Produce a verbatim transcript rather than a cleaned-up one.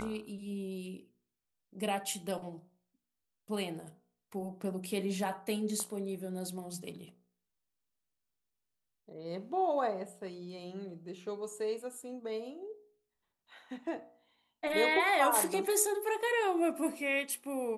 e gratidão plena por- pelo que ele já tem disponível nas mãos dele. É boa essa aí, hein? Deixou vocês assim bem, bem É, eu fiquei ocupados. pensando pra caramba, porque, tipo,